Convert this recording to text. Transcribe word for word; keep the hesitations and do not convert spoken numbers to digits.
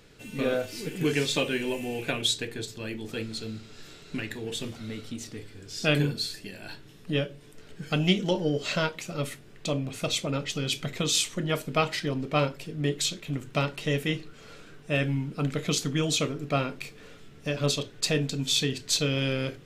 But yes, we're going to start doing a lot more kind of stickers to label things and make awesome. Makey stickers. Um, yeah. Yeah. A neat little hack that I've done with this one actually is because when you have the battery on the back, it makes it kind of back heavy. Um, and because the wheels are at the back, it has a tendency to